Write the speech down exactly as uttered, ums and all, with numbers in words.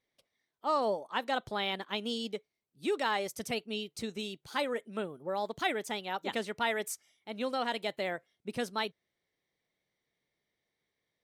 Oh, I've got a plan. I need you guys to take me to the pirate moon, where all the pirates hang out, because yeah. you're pirates, and you'll know how to get there, because my